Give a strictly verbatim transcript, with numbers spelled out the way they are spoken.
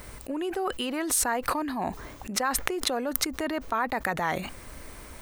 ᱩᱱᱤ ᱫᱚ ᱤᱨᱟᱹᱞ ᱥᱟᱭ ᱠᱷᱚᱱ ᱦᱚᱸ ᱡᱟᱹᱥᱛᱤ ᱪᱚᱞᱚᱛ ᱪᱤᱛᱟᱹᱨ ᱨᱮ ᱯᱟᱴ ᱟᱠᱟᱫᱟᱭ ᱾